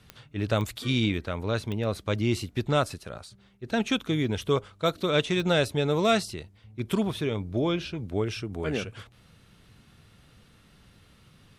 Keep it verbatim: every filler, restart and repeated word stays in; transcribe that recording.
или там в Киеве там власть менялась по десять-пятнадцать раз. И там четко видно, что как-то очередная смена власти, и трупов все время больше, больше, больше. Понятно.